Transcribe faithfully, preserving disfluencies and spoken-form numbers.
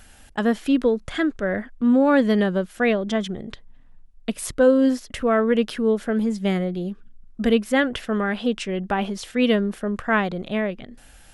of a feeble temper more than of a frail judgment, exposed to our ridicule from his vanity, but exempt from our hatred by his freedom from pride and arrogance.